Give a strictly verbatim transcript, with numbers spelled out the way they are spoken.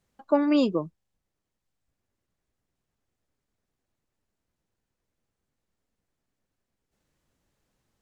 conmigo.